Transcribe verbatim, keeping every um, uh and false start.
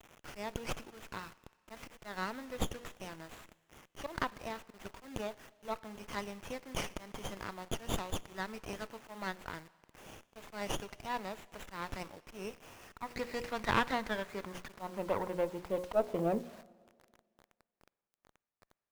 quer durch die U S A. Das ist der Rahmen des Stücksternes. Schon ab der ersten Sekunde locken die talentierten studentischen Amateurschauspieler mit ihrer Performance an. Das neue Stück Ernest, das Theater im O P, aufgeführt von theaterinteressierten Studenten der Universität Göttingen,